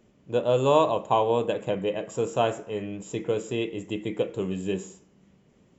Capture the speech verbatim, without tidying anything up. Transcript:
the allure of power that can be exercised in secrecy is difficult to resist